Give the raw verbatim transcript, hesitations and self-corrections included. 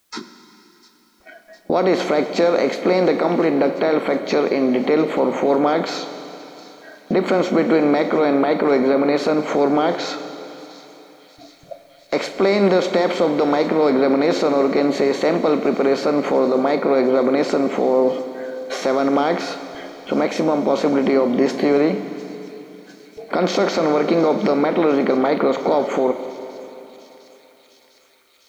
What is fracture? Explain the complete ductile fracture in detail for four marks. Difference between macro and micro examination, four marks. Explain the steps of the micro examination, or you can say sample preparation for the micro examination, for seven marks. So maximum possibility of this theory. Construction working of the metallurgical microscope for